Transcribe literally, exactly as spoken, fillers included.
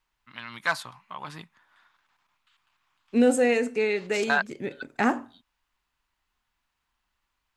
en mi caso, algo así. No sé, es que de O ahí... sea, Ah,